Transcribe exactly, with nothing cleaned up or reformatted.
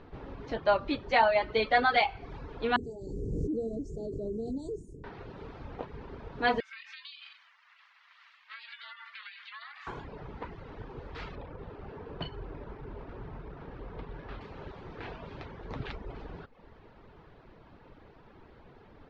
ちょっとピッチャーをやっていたので、今披露したいと思います。まず